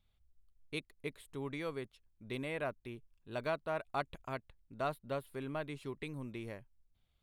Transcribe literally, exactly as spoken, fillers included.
ਇਕ-ਇਕ studio ਵਿਚ ਦਿਨੇਂ-ਰਾਤੀਂ ਲਗਾਤਾਰ ਅੱਠ-ਅੱਠ, ਦਸ-ਦਸ ਫਿਲਮਾਂ ਦੀ shooting ਹੁੰਦੀ ਹੈ.